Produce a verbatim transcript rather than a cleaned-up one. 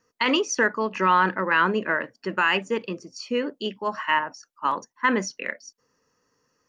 Any circle drawn around the Earth divides it into two equal halves called hemispheres.